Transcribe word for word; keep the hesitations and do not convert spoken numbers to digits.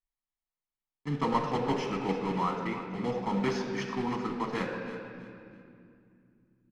Intom ma tħobbux lill-poplu Malti u moħħkom biss biex tkunu fil-poter.